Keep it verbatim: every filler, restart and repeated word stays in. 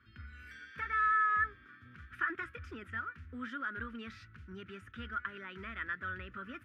Tada! Fantastycznie, co? Użyłam również niebieskiego eyelinera na dolnej powiece.